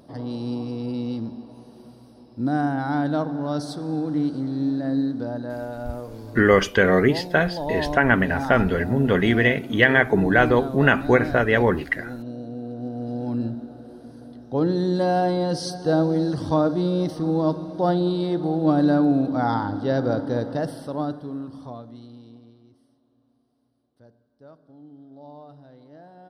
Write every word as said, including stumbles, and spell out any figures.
ما على الرسول إلا البلاغ. Los terroristas están amenazando el mundo libre y han acumulado una fuerza diabólica. قل لا يستوي الخبيث والطيب ولو أعجبك كثرة الخبيث فاتقوا الله يا